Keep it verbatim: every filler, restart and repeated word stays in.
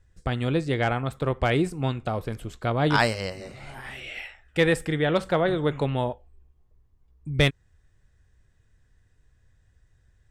españoles llegar a nuestro país montados en sus caballos. Ay, ay, ay, ay. Que describía a los caballos, güey, como... Ven